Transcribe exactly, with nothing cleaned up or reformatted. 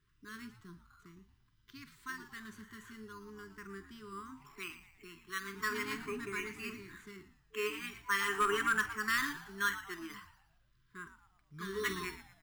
¿No has visto? Sí. ¿Qué falta nos está haciendo un alternativo? Sí, sí, lamentablemente me parece que, sí. que para el gobierno nacional no es prioridad. Ah. No,